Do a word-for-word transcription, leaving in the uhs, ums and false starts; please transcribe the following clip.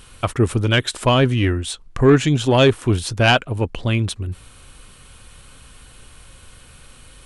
After for the next five years, Pershing's life was that of a plainsman.